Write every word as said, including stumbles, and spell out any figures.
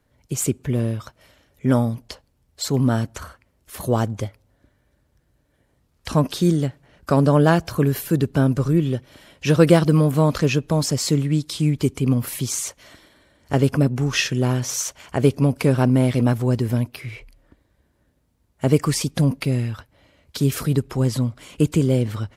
et ses pleurs, lentes, saumâtres, froides. Tranquille, quand dans l'âtre le feu de pain brûle, je regarde mon ventre et je pense à celui qui eût été mon fils, avec ma bouche lasse, avec mon cœur amer et ma voix de vaincu. Avec aussi ton cœur, qui est fruit de poison, et tes lèvres,